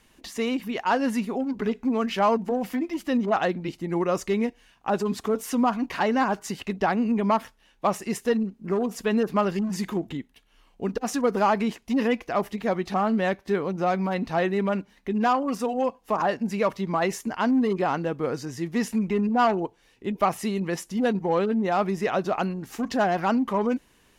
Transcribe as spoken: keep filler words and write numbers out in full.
sehe ich, wie alle sich umblicken und schauen, wo finde ich denn hier eigentlich die Notausgänge? Also um es kurz zu machen, keiner hat sich Gedanken gemacht, was ist denn los, wenn es mal Risiko gibt? Und das übertrage ich direkt auf die Kapitalmärkte und sage meinen Teilnehmern, genauso verhalten sich auch die meisten Anleger an der Börse. Sie wissen genau, in was sie investieren wollen, ja, wie sie also an Futter herankommen.